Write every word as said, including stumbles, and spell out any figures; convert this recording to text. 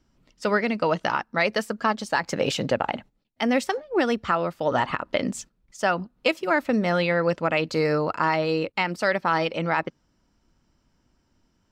So we're going to go with that, right? The subconscious activation divide. And there's something really powerful that happens. So if you are familiar with what I do, I am certified in rapid